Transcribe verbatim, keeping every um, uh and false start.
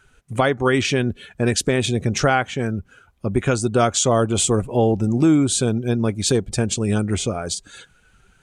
vibration and expansion and contraction uh, because the ducts are just sort of old and loose and, and like you say, potentially undersized.